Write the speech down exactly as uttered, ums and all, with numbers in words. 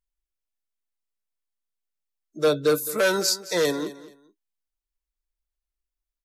The difference in